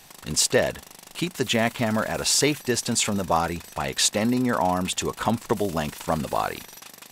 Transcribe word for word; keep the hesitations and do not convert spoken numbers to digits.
Instead, keep the jackhammer at a safe distance from the body by extending your arms to a comfortable length from the body.